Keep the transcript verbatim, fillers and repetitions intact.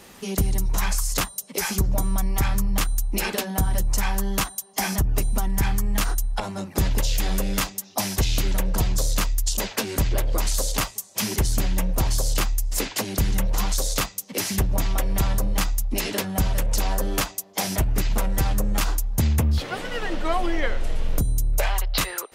Get it imposter. If you want my nana, need a lot of dollar and a big banana. I'm a perpetrator on the shit I'm gangsta. Smoke it up like Rasta. Need a ceiling buster. Forget it imposter. If you want my nana, need a lot of dollar and a big banana. She doesn't even grow here. Attitude.